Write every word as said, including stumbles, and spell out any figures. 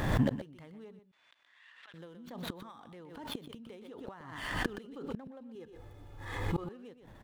Ở tỉnh Thái Nguyên, phần lớn trong số họ đều phát triển kinh tế hiệu quả từ lĩnh vực nông lâm nghiệp. Với việc